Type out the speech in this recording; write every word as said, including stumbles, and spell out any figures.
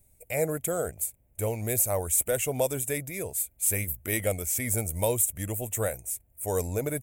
and returns. Don't miss our special Mother's Day deals. Save big on the season's most beautiful trends. For a limited